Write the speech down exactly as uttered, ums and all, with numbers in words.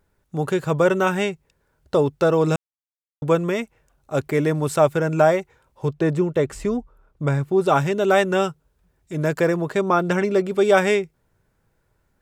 मूंखे ख़बर नाहे त उतर-ओलह सूबनि में अकेले मुसाफ़िरनि लाइ हुते जूं टैक्सियूं महफ़ूज़ आहिनि अलाइ न। इन करे मूंखे मांधाणी लॻी पई आहे।